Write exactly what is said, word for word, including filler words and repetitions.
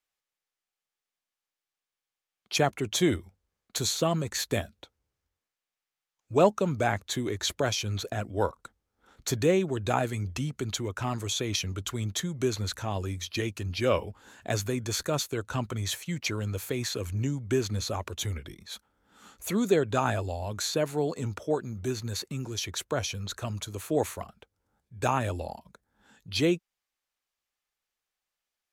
Chapter two. To some extent. Welcome back to Expressions at Work. Today we're diving deep into a conversation between two business colleagues, Jake and Joe, as they discuss their company's future in the face of new business opportunities. Through their dialogue, several important business English expressions come to the forefront. Dialogue. Jake